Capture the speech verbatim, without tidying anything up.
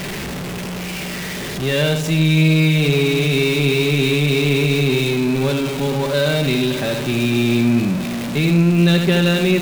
ياسين والقرآن الحكيم إنك لمن